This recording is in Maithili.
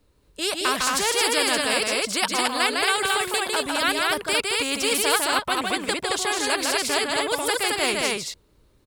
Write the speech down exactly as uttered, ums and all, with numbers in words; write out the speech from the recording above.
ई आश्चर्यजनक अछि जे ऑनलाइन क्राउडफंडिंग अभियान कतेक तेजी सँ अपन वित्तपोषण लक्ष्य धरि पहुँच सकैत अछि।